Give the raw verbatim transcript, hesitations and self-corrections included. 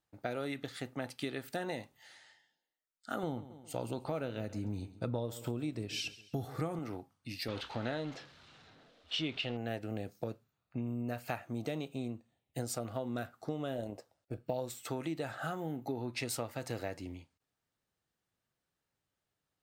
برای به خدمت گرفتن همون سازوکار قدیمی و باز تولیدش بحران رو ایجاد کنند، کیه که ندونه با نفهمیدن این انسان‌ها محکومند به باز تولید همون گوه و کثافت قدیمی.